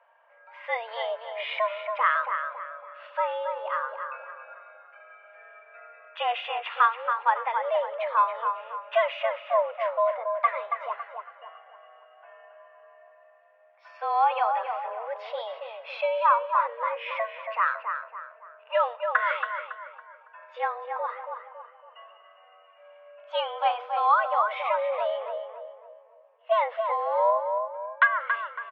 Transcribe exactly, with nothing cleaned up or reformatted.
肆意生长飞扬。这是偿还的历程，这是付出的代价。所有的福气需要慢慢生长，用爱浇灌。敬畏所有生灵，愿福